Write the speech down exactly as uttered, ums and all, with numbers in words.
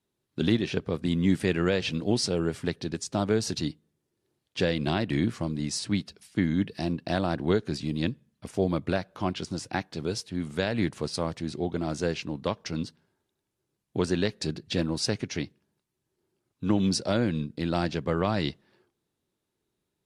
The leadership of the new federation also reflected its diversity. Jay Naidu from the Sweet Food and Allied Workers Union, a former black consciousness activist who valued FOSATU's organizational doctrines, was elected General Secretary. N U M's own Elijah Barai